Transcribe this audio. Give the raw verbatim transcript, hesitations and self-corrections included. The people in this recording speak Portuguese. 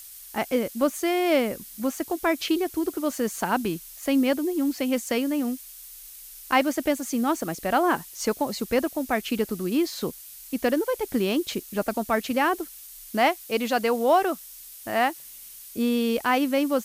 Eh eh, você você compartilha tudo que você sabe, sem medo nenhum, sem receio nenhum. Aí você pensa assim: "Nossa, mas espera lá, se eu co se o Pedro compartilha tudo isso, então ele não vai ter cliente, já está compartilhado, né, ele já deu o ouro", né. E aí vem vo